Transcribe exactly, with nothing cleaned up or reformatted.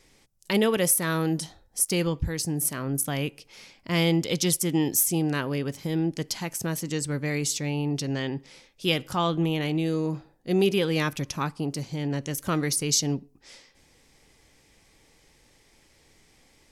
I know what a sound, stable person sounds like, and it just didn't seem that way with him. The text messages were very strange, and then he had called me, and I knew immediately after talking to him that this conversation